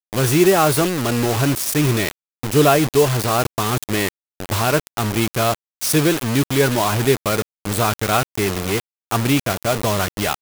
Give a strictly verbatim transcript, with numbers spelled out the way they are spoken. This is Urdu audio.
وزیر اعظم منموہن سنگھ نے جولائی دو ہزار پانچ میں بھارت امریکا سول نیوکلیئر معاہدے پر مذاکرات کے لیے امریکا کا دورہ کیا۔